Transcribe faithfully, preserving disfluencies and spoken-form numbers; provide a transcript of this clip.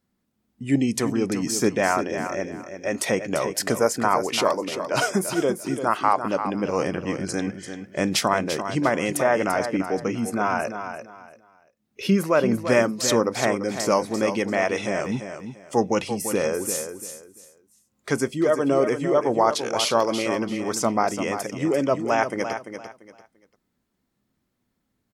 you need to, you really, need to really sit down, sit down and, and, and, and take and notes, because that's not what Charlamagne does. he does. He's not hopping up in the middle of interviews and, and trying to, he might antagonize people, but he's not, he's letting them sort of hang themselves when they get mad at him for what he says. Because if you ever know, if you ever watch a Charlamagne interview where somebody, you end up laughing at the